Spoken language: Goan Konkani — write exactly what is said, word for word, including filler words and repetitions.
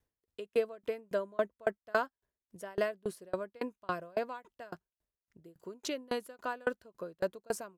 एके वटेन दमट पडटा जाल्यार दुसरे वटेन पारोय वाडटा देखून चेन्नयचो कालोर थकयता तुका सामको.